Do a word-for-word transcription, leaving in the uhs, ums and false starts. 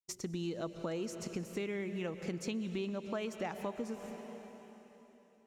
to be a place to consider, you know, continue being a place that focuses